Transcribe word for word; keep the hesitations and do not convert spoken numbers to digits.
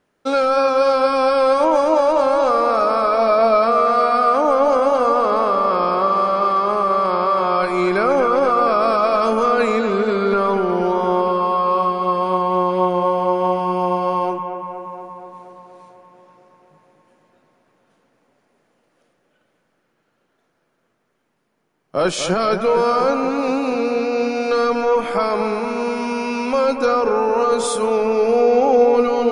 أشهد أن محمدًا رسول